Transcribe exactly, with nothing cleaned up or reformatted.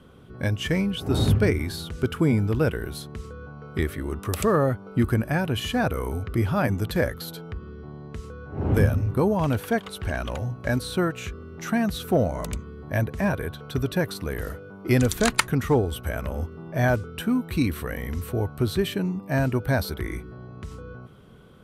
and change the space between the letters. If you would prefer, you can add a shadow behind the text. Then go on Effects panel and search Transform and add it to the text layer. In Effect Controls panel, add two keyframes for position and opacity.